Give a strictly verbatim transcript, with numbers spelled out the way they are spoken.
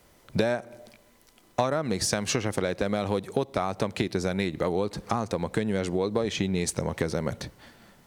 De arra emlékszem, sose felejtem el, hogy ott álltam, kétezer-négyben volt, álltam a könyvesboltba, és így néztem a kezemet.